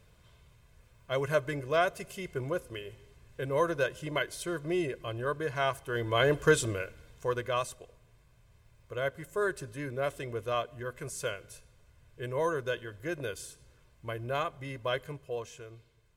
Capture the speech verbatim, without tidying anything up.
I would have been glad to keep him with me in order that he might serve me on your behalf during my imprisonment for the gospel. But I prefer to do nothing without your consent, in order that your goodness might not be by compulsion,